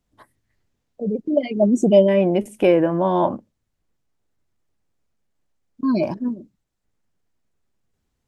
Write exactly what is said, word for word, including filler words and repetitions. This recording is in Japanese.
できないかもしれないんですけれども、はい、はい。